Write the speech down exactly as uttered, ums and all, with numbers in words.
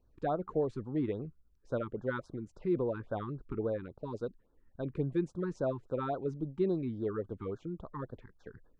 Down a course of reading, set up a draftsman's table I found, put away in a closet, and convinced myself that I was beginning a year of devotion to architecture.